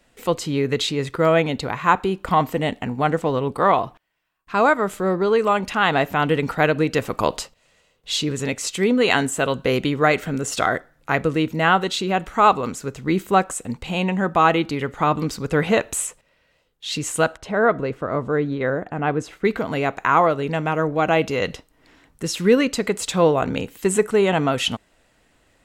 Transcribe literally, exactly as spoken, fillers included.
to you that she is growing into a happy, confident, and wonderful little girl. However, for a really long time, I found it incredibly difficult. She was an extremely unsettled baby right from the start. I believe now that she had problems with reflux and pain in her body due to problems with her hips. She slept terribly for over a year, and I was frequently up hourly no matter what I did. This really took its toll on me, physically and emotionally.